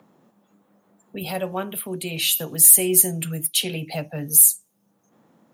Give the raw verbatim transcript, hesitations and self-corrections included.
We had a wonderful dish that was seasoned with chili peppers.